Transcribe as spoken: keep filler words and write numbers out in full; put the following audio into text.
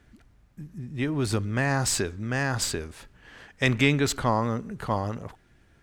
It was a massive, massive. And Genghis Khan, Khan